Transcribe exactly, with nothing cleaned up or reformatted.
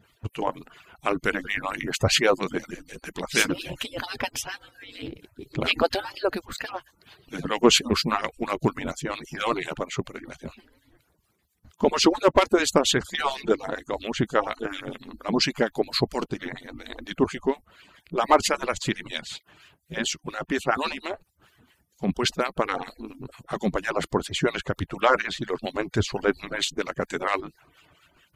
al, al peregrino y extasiado de, de, de, de placer. Sí, que llegaba cansado y, y claro. encontraba lo que buscaba. Desde luego es una, una culminación idónea para su peregrinación. Como segunda parte de esta sección de la música, eh, la música como soporte litúrgico, la Marcha de las Chirimías. Es una pieza anónima compuesta para acompañar las procesiones capitulares y los momentos solemnes de la catedral